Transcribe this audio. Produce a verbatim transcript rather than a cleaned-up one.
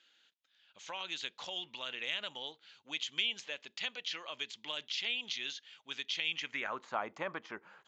A frog is a cold-blooded animal, which means that the temperature of its blood changes with a change of the outside temperature.